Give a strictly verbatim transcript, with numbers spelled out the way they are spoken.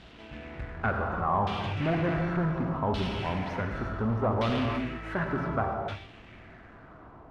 As of now, more than twenty thousand pumps and systems are running satisfactorily.